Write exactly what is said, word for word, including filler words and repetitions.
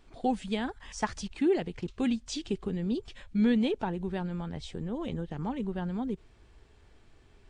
provient, s'articule avec les politiques économiques menées par les gouvernements nationaux et notamment les gouvernements des